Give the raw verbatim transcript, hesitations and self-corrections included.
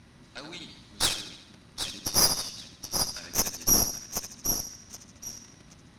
Ah oui, monsieur, monsieur est ici, avec sa nièce, avec sa nièce.